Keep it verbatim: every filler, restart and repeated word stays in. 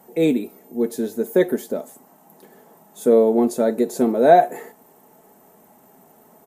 eighty, which is the thicker stuff. So once I get some of that,